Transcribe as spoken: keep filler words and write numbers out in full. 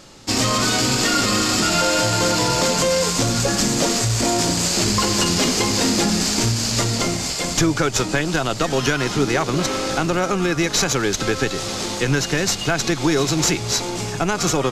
Two coats of paint and a double journey through the ovens, and there are only the accessories to be fitted. In this case, plastic wheels and seats. And that's a sort of